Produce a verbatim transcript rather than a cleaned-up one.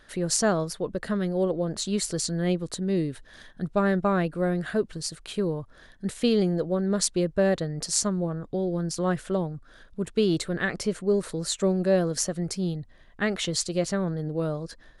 for yourselves what becoming all at once useless and unable to move, and by and by growing hopeless of cure, and feeling that one must be a burden to someone all one's life long, would be to an active, wilful, strong girl of seventeen, anxious to get on in the world,